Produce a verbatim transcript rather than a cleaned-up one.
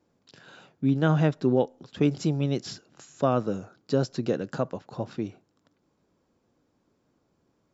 we now have to walk twenty minutes farther just to get a cup of coffee